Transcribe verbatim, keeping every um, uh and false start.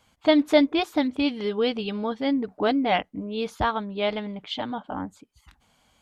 Tamettant-is am tid n wid yemmuten deg wannar n yiseɣ mgal amnekcam afransis.